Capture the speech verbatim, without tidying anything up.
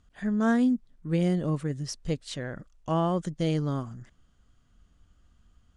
Her mind ran over this picture all the day long.